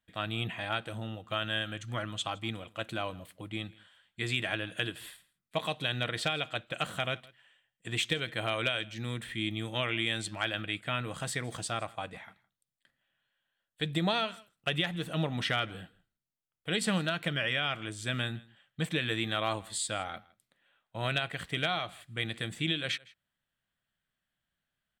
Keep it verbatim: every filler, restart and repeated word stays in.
البريطانيين حياتهم، وكان مجموع المصابين والقتلى والمفقودين يزيد على الألف، فقط لأن الرسالة قد تأخرت إذ اشتبك هؤلاء الجنود في نيو أورليانز مع الأمريكان وخسروا خسارة فادحة. في الدماغ قد يحدث أمر مشابه، فليس هناك معيار للزمن مثل الذي نراه في الساعة، وهناك اختلاف بين تمثيل الأشياء